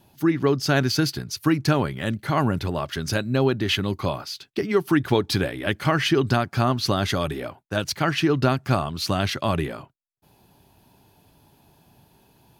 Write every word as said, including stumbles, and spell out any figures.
Free roadside assistance, free towing, and car rental options at no additional cost. Get your free quote today at carshield.com slash audio. That's carshield.com slash audio.